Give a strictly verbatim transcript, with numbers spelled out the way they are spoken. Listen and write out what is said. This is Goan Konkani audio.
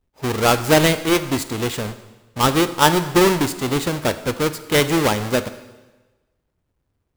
खुर्राक जालें एक डिस्टिलेशन, मागीर आनीक दोन डिस्टिलेशन काडटकच कॅज्यू वायन जाता.